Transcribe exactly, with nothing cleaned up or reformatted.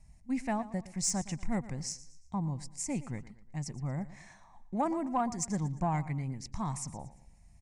We felt that for such a purpose, almost sacred, as it were, one would want as little bargaining as possible.